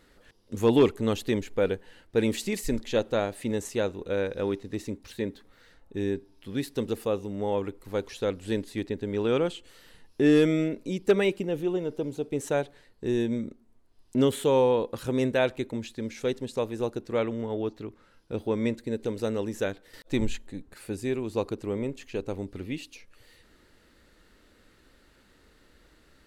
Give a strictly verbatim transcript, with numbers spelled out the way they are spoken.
valor que nós temos para, para investir, sendo que já está financiado a, a oitenta e cinco por cento uh, tudo isso. Estamos a falar de uma obra que vai custar duzentos e oitenta mil euros. Um, e também aqui na Vila ainda estamos a pensar um, não só remendar, que é como temos feito, mas talvez alcatroar um ou outro arruamento que ainda estamos a analisar. Temos que, que fazer os alcatroamentos que já estavam previstos.